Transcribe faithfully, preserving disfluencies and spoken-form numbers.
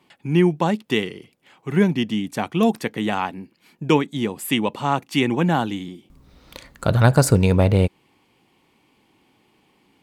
New Bike Day เรื่องดีๆจากโลกจักรยานโดยเอี่ยวศิวภาคเจียนวนาลีก่อนต้อนรับเข้าสู่ New Bike Day